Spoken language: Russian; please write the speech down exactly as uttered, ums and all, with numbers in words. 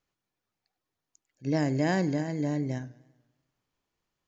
Ля-ля-ля-ля-ля.